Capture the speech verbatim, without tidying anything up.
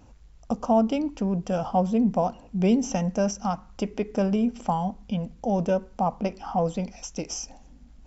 according to the Housing Board bin centres are typically found in older public housing estates